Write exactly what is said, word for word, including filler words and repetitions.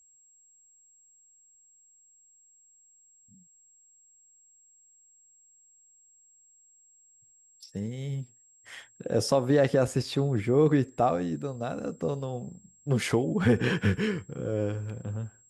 Sim. Eu só vim aqui assistir um jogo e tal, e do nada eu tô num, num show. É, aham.